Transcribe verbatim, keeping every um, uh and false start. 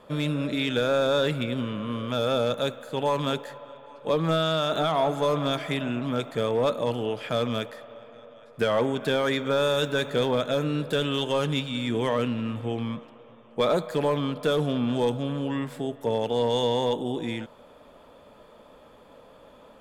من إله ما أكرمك وما أعظم حلمك وأرحمك. دعوت عبادك وأنت الغني عنهم وأكرمتهم وهم الفقراء إليك.